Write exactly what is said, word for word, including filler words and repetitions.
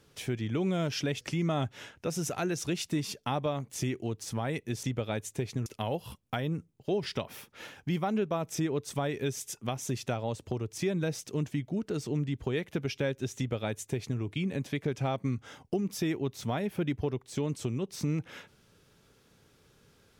Für die Lunge, schlecht Klima, das ist alles richtig, aber C O zwei ist wie bereits technisch auch ein Rohstoff. Wie wandelbar C O zwei ist, was sich daraus produzieren lässt und wie gut es um die Projekte bestellt ist, die bereits Technologien entwickelt haben, um C O zwei für die Produktion zu nutzen,